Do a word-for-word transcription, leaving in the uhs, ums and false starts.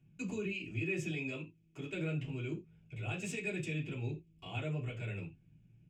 కూరి వీరేశలింగం కృతగ్రంథములు రాజశేఖర చరిత్రము ఆరవ ప్రకరణం.